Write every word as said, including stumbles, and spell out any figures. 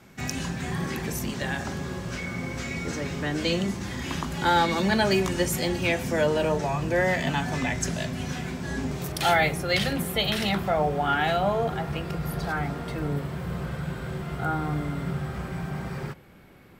You can see that. It's like bending. Um, I'm gonna leave this in here for a little longer and I'll come back to it. All right, so they've been sitting here for a while. I think it's time to um,